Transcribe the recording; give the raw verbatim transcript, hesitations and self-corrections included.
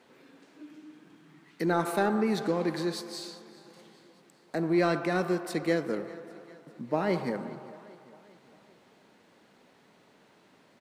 In our families, God exists, and we are gathered together by Him.